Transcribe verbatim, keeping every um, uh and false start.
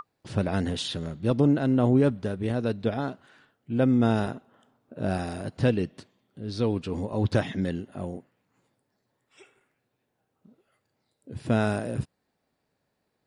غفل عنها الشباب. يظن أنه يبدأ بهذا الدعاء لما تلد زوجه أو تحمل أو ف